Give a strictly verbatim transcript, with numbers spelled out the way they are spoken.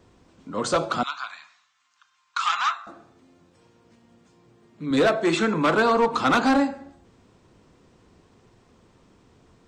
Doctor साहब खाना खा रहे हैं। खाना? मेरा पेशेंट मर रहा है और वो खाना खा रहे हैं?